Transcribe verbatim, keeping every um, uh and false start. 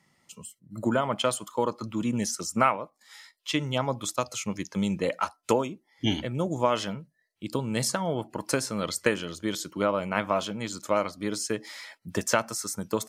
Голяма част от хората дори не съзнават, че нямат достатъчно витамин D, а той mm. е много важен и то не само в процеса на растежа, разбира се, тогава е най-важен и затова, разбира се, децата с недостиг